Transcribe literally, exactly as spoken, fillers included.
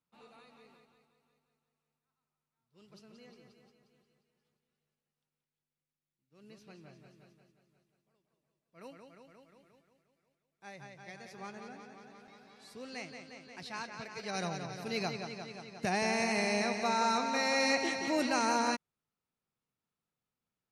धुन पसंद नहीं आई, धुन नहीं समझ में पढ़ूं? आए कहते सुभान अल्लाह। सुन लें, अशार पढ़ के जा रहा हूँ, सुनिएगा। तैबा में बुला